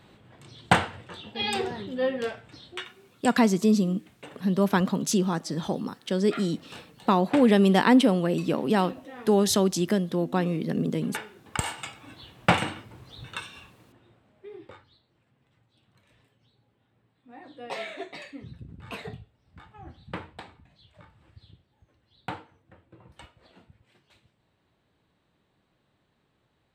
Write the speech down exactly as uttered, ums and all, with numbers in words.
要开始进行很多反恐计划之后嘛，就是以保护人民的安全为由，要多收集更多关于人民的隐私。